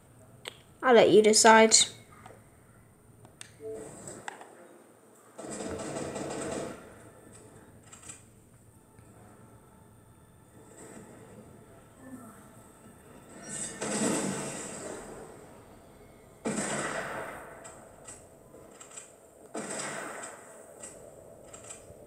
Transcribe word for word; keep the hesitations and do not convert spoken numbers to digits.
I'll let you decide.